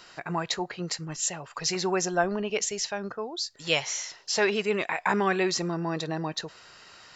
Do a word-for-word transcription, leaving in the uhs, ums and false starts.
Am I talking to myself? Because he's always alone when he gets these phone calls. Yes. So he didn't. Am I losing my mind and am I talking?